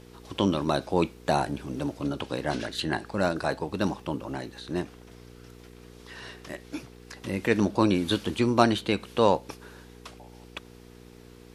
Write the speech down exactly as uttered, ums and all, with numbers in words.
ほとんどの場合こういった日本でもこんなとこ選んだりしない。これは外国でもほとんどないですね。ええけれどもこういうふうにずっと順番にしていくと